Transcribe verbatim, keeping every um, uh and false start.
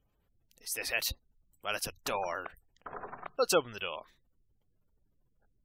Is this it? Well, it's a door. Let's open the door.